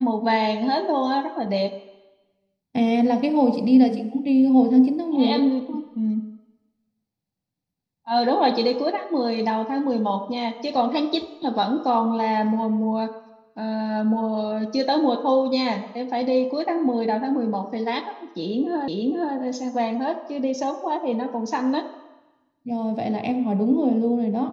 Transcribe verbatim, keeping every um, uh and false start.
Màu vàng hết luôn á, rất là đẹp. À là cái hồi chị đi là chị cũng đi hồi tháng chín tháng mười luôn Em đúng không? ừ. ờ Đúng rồi, chị đi cuối tháng mười đầu tháng mười một nha, chứ còn tháng chín là vẫn còn là mùa mùa ờ, mùa chưa tới mùa thu nha, em phải đi cuối tháng mười đầu tháng mười một thì lá nó mới chuyển chuyển sang vàng hết, chứ đi sớm quá thì nó còn xanh á. Rồi vậy là em hỏi đúng người luôn rồi đó.